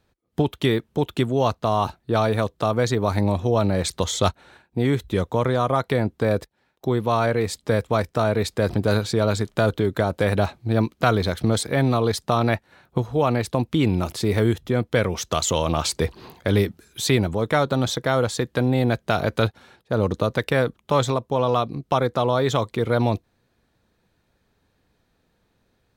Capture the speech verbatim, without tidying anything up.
putki, putki vuotaa ja aiheuttaa vesivahingon huoneistossa, niin yhtiö korjaa rakenteet, kuivaa eristeet, vaihtaa eristeet, mitä siellä sitten täytyykään tehdä. Ja tämän lisäksi myös ennallistaa ne huoneiston pinnat siihen yhtiön perustasoon asti. Eli siinä voi käytännössä käydä sitten niin, että, että siellä joudutaan tekemään toisella puolella pari taloa isokin remontti.